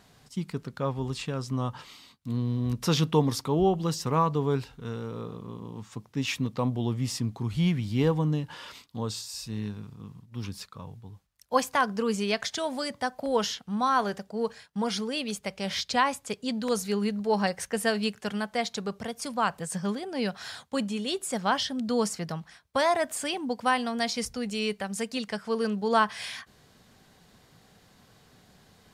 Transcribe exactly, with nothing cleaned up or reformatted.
Тільки така величезна, це Житомирська область, Радовель, фактично там було вісім кругів, є вони, ось дуже цікаво було. Ось так, друзі, якщо ви також мали таку можливість, таке щастя і дозвіл від Бога, як сказав Віктор, на те, щоб працювати з глиною, поділіться вашим досвідом. Перед цим, буквально в нашій студії там за кілька хвилин була